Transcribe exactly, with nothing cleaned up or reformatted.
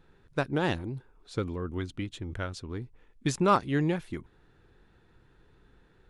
"That man," said Lord Wisbeach impassively, "is not your nephew."